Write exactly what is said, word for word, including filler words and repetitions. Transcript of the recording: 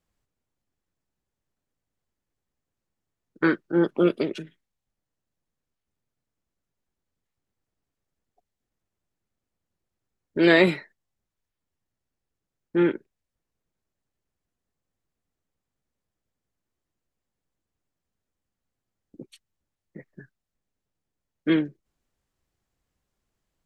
Mm, mm, mm, mm. Ouais. Mm. Mm.